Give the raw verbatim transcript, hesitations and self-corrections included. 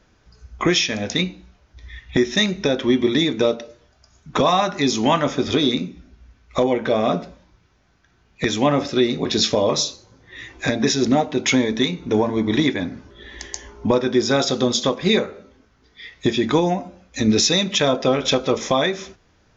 Christianity, he thinks that we believe that God is one of three. Our God is one of three, which is false. And this is not the Trinity, the one we believe in. But the disaster don't stop here. If you go in the same chapter, chapter five,